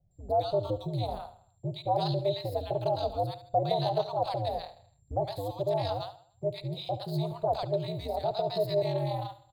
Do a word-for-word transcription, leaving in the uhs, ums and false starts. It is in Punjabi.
ਗੱਲ ਤੋਂ ਦੁਖੀ ਹਾਂ ਕਿ ਕੱਲ ਮਿਲੇ ਸਿਲੰਡਰ ਦਾ ਵਜ਼ਨ ਪਹਿਲਾਂ ਨਾਲੋਂ ਘੱਟ ਹੈ। ਮੈਂ ਸੋਚ ਰਿਹਾ ਹਾਂ ਕਿ ਕੀ ਅਸੀਂ ਹੁਣ ਘੱਟ ਲਈ ਵੀ ਜ਼ਿਆਦਾ ਪੈਸੇ ਦੇ ਰਹੇ ਹਾਂ।